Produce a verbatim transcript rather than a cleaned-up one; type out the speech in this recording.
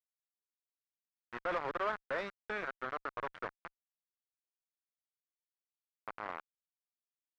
De los otros veinte, es una primera opción.